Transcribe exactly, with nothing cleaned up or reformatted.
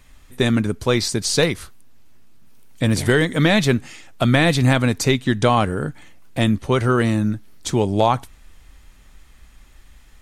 them into the place that's safe. And it's yeah. very, imagine, imagine having to take your daughter and put her in to a locked